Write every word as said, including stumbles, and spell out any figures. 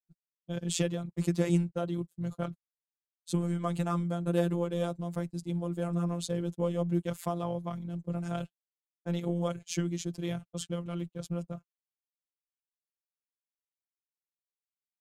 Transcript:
kedjan, vilket jag inte hade gjort för mig själv. Så hur man kan använda det då, det är att man faktiskt involverar någon annan och säger, vet vad, jag brukar falla av vagnen på den här. Men i år, tjugo tjugotre, då skulle jag vilja lyckas med detta.